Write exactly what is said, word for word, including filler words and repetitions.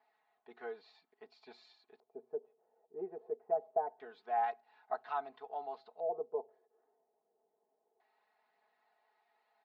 because it's just, it's just such, these are success factors that are common to almost all the books